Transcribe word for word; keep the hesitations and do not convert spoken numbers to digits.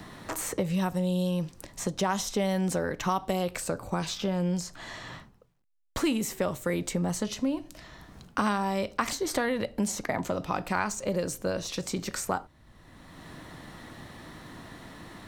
If you have any suggestions or topics or questions, please feel free to message me. I actually started Instagram for the podcast. It is the Strategic Slut.